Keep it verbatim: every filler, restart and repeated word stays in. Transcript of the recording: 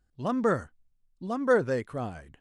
"Lumber! Lumber!" they cried.